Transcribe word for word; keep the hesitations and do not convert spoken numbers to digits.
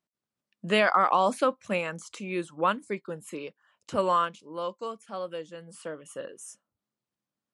There are also plans to use one frequency to launch local television services.